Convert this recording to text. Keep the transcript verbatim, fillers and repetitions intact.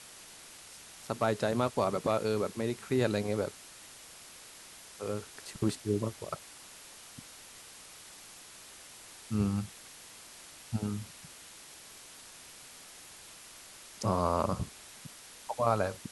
สบายใจมากกว่าแบบว่าเออแบบไม่ได้เครียดอะไรเงี้ยแบบเออชิลๆมากกว่าอืมอืมอ๋อเพราะว่าอะไร